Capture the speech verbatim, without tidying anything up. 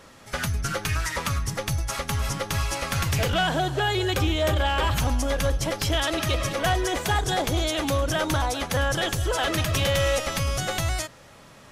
रह गइल जियरा हमरो छछान के लाल सा रहे मोरा माई दर्शन के।